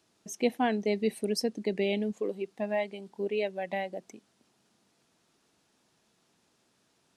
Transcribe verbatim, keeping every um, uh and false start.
ވެސްގެފާނު ދެއްވި ފުރުސަތުގެ ބޭނުންފުޅު ހިއްޕަވައިގެން ކުރިއަށް ވަޑައިގަތީ